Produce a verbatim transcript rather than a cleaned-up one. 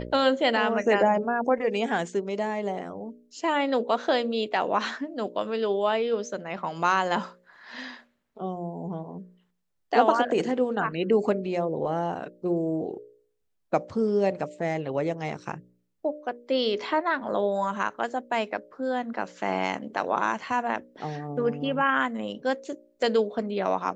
เออเสียโอ้ดายเหมือนกันเสียดายมากเพราะเดี๋ยวนี้หาซื้อไม่ได้แล้วใช่หนูก็เคยมีแต่ว่าหนูก็ไม่รู้ว่าอยู่ส่วนไหนของบ้านแล้วอ๋อแต่ว่าแล้วปกติถ้าดูหนังนี้ค่ะดูคนเดียวหรือว่าดูกับเพื่อนกับแฟนหรือว่ายังไงอะคะปกติถ้าหนังโรงอะค่ะก็จะไปกับเพื่อนกับแฟนแต่ว่าถ้าแบบอ๋อดูที่บ้านนี่ก็จะจะดูคนเดียวอะค่ะ